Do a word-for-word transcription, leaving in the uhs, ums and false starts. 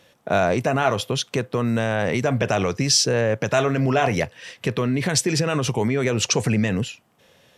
Uh, ήταν άρρωστος και τον, uh, ήταν πεταλωτής, uh, πετάλωνε μουλάρια και τον είχαν στείλει σε ένα νοσοκομείο για τους ξοφλημένους.